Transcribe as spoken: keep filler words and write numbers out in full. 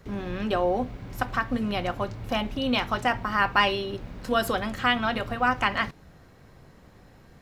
อืมเดี๋ยวสักพักนึงเนี่ยเดี๋ยวเขาแฟนพี่เนี่ยเขาจะพาไปทัวร์สวนข้างๆเนาะเดี๋ยวค่อยว่ากันอ่ะ